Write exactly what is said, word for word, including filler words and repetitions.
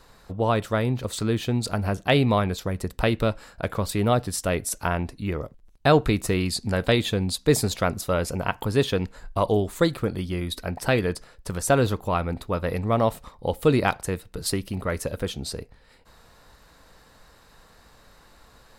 a wide range of solutions and has A-minus rated paper across the United States and Europe. L P Ts, novations, business transfers and acquisition are all frequently used and tailored to the seller's requirement, whether in runoff or fully active but seeking greater efficiency.